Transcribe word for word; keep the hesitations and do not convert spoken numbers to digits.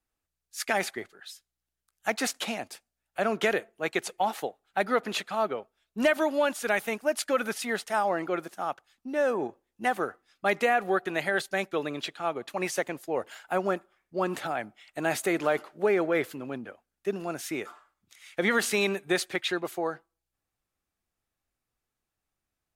Skyscrapers. I just can't. I don't get it. Like, it's awful. I grew up in Chicago. Never once did I think, let's go to the Sears Tower and go to the top. No, never. My dad worked in the Harris Bank building in Chicago, twenty-second floor. I went one time, and I stayed like way away from the window. Didn't want to see it. Have you ever seen this picture before?